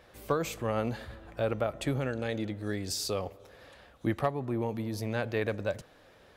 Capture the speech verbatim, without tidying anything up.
First run at about two hundred ninety degrees, so we probably won't be using that data, but that